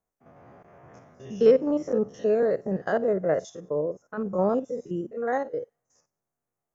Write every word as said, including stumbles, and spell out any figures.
Give me some carrots and other vegetables. I'm going to feed the rabbits.